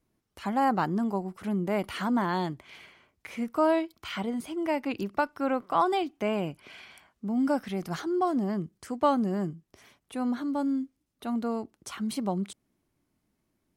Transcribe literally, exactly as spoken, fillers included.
달라야 맞는 거고 그런데 다만 그걸 다른 생각을 입 밖으로 꺼낼 때 뭔가 그래도 한 번은 두 번은 좀 한 번 정도 잠시 멈추